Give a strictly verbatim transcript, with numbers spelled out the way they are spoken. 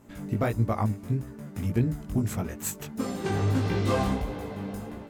Die beiden Beamten blieben unverletzt.